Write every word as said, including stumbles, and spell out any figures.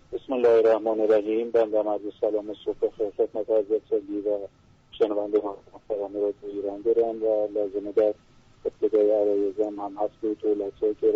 بسم الله الرحمن الرحیم. بنده عرض سلام صبح بخیر خدمت حضرت عالی و شنونده محترم رادیو ایران دارم و لازمه در ابتدای عرایزم هم هست به دولت‌ها که